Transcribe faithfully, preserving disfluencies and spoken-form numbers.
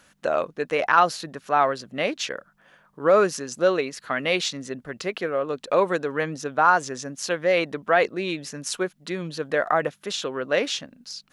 though, that they ousted the flowers of nature. Roses, lilies, carnations in particular looked over the rims of vases and surveyed the bright leaves and swift dooms of their artificial relations.